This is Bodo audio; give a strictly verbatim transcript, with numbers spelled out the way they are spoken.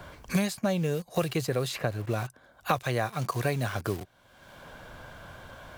मेच नायनो हर गेजेराव सिखारोब्ला आफाया आंखौ रायनो हागौ।